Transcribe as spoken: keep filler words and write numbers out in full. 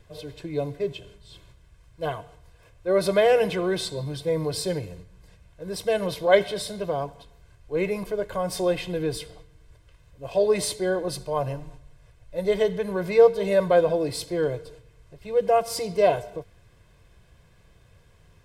or two young pigeons. Now, there was a man in Jerusalem whose name was Simeon, and this man was righteous and devout, waiting for the consolation of Israel. The Holy Spirit was upon him, and it had been revealed to him by the Holy Spirit that he would not see death before